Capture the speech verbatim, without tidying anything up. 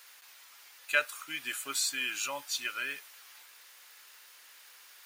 quatre rue des Fossés Jean Tirez,